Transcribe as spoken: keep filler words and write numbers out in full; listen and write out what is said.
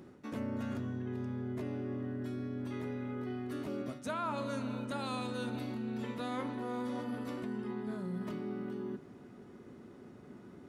My darling, darling, darling.